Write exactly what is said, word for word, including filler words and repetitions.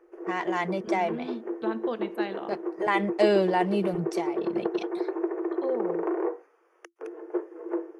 ร้านร้านในใจไหม อืมร้านโปรดในใจเหรอแบบร้านเออร้านในดวงใจอะไรเงี้ยโอ้